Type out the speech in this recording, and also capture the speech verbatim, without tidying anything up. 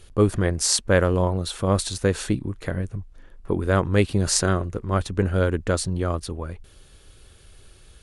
Both men sped along as fast as their feet would carry them, but without making a sound that might have been heard a dozen yards away.